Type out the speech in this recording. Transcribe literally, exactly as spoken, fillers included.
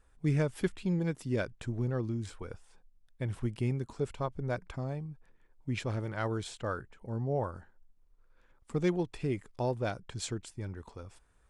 We have fifteen minutes yet to win or lose with, and if we gain the clifftop in that time, we shall have an hour's start, or more. For they will take all that to search the undercliff.